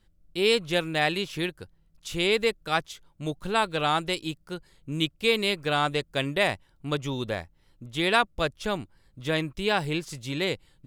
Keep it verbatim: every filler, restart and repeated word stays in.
एह् जरनैली सिड़क छे दे कच्छ मुखला ग्रांऽ दे इक निक्के नेह् ग्रांऽ दे कंढै मजूद ऐ, जेह्‌ड़ा पच्छम जयंतिया हिल्स जिले